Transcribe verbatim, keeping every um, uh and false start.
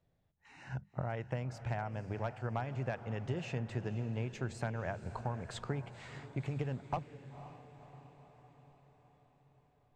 All right, thanks, Pam. And we'd like to remind you that in addition to the new Nature Center at McCormick's Creek, you can get an up